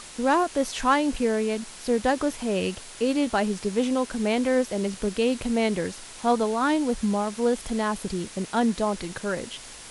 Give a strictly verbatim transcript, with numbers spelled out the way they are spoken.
Throughout this trying period, Sir Douglas Haig, aided by his divisional commanders and his brigade commanders, held the line with marvelous tenacity and undaunted courage.